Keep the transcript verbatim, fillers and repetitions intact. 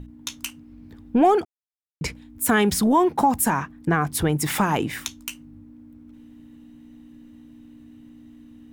one hundred times one quarter na twenty-five.